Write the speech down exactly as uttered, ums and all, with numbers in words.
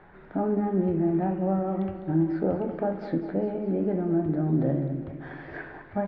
Quand un ami vient d'avoir un soir au pas de souper, dit que dans ma dentelle.